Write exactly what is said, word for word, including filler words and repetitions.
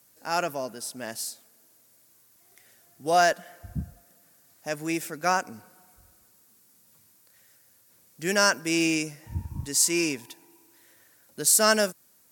out of all this mess? What have we forgotten? Do not be deceived. The Son of